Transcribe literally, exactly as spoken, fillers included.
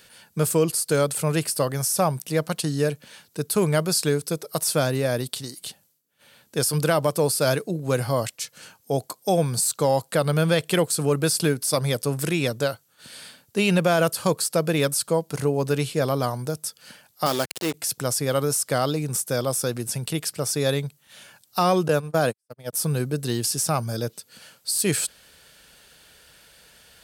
med fullt stöd från riksdagens samtliga partier det tunga beslutet att Sverige är i krig. Det som drabbat oss är oerhört och omskakande, men väcker också vår beslutsamhet och vrede. Det innebär att högsta beredskap råder i hela landet. Alla krigsplacerade skall inställa sig vid sin krigsplacering. All den verksamhet som nu bedrivs i samhället syftar